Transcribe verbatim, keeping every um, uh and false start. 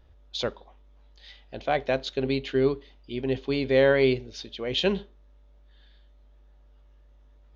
circle. In fact, that's going to be true even if we vary the situation.